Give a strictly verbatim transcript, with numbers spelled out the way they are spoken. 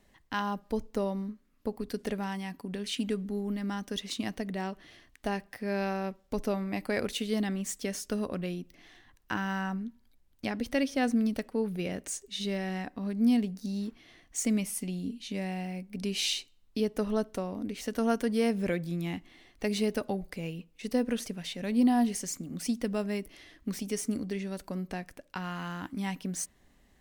a potom, pokud to trvá nějakou delší dobu, nemá to řešení a tak dál, tak potom jako je určitě na místě z toho odejít. A já bych tady chtěla zmínit takovou věc, že hodně lidí si myslí, že když je tohleto, když se tohleto děje v rodině, takže je to OK, že to je prostě vaše rodina, že se s ní musíte bavit, musíte s ní udržovat kontakt a nějakým